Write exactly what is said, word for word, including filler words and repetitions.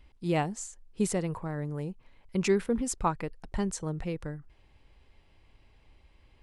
"Yes?" he said inquiringly, and drew from his pocket a pencil and paper.